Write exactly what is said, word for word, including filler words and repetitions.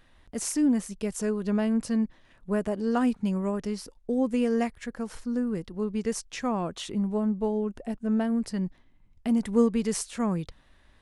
As soon as he gets over the mountain where that lightning rod is, all the electrical fluid will be discharged in one bolt at the mountain, and it will be destroyed.